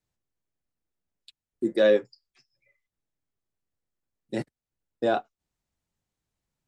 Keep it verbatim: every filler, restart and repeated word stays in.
Wie geil. Ja.